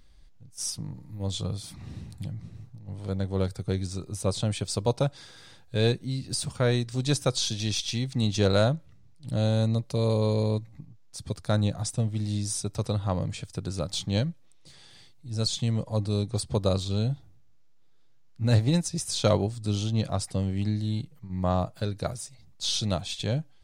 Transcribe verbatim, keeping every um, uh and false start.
Więc może nie wiem, jednak wolę, jak tylko zacząłem się w sobotę. I słuchaj, dwudziesta trzydzieści w niedzielę, no to spotkanie Aston Villa z Tottenhamem się wtedy zacznie. I zaczniemy od gospodarzy. Najwięcej strzałów w drużynie Aston Villa ma El Ghazi, trzynaście.